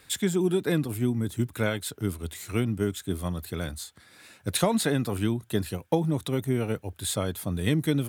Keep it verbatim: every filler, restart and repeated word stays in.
Schuze uit het interview met Huub Klerks over het Groenbeukske van het Gelens. Het ganse interview kunt je ook nog terughören op de site van de Heemkunde